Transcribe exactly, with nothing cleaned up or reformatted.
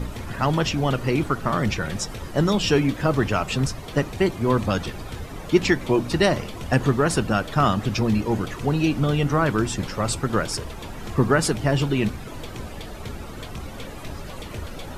how much you want to pay for car insurance, and they'll show you coverage options that fit your budget. Get your quote today at Progressive dot com to join the over twenty-eight million drivers who trust Progressive. Progressive Casualty and